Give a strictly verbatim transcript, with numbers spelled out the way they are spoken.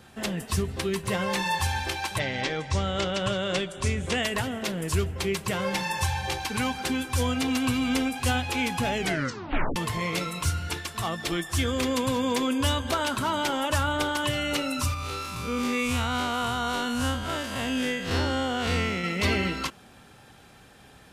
छुप जा ऐ वक्त जरा रुक जा, रुख उनका इधर है, अब क्यों न बाहर आए, दुनिया